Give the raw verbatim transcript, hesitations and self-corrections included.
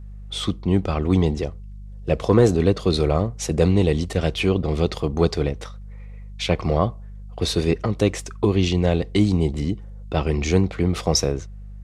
soutenu par Louis Média. La promesse de Lettres Zola, c'est d'amener la littérature dans votre boîte aux lettres. Chaque mois, recevez un texte original et inédit par une jeune plume française.